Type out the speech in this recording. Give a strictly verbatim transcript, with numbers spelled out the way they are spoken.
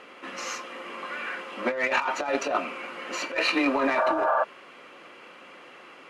Very hot item, especially when I put